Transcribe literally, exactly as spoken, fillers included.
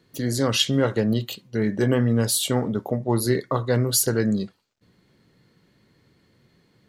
Utilisé en chimie organique dans les dénominations de composés organoséléniés.